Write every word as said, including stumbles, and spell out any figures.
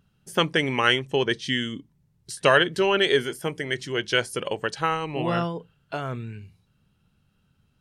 Something mindful that you started doing it? Is it something that you adjusted over time? Or? Well, um,